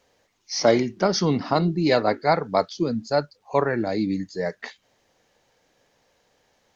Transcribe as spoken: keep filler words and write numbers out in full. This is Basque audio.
Zailtasun handia dakar batzuentzat horrela ibiltzeak.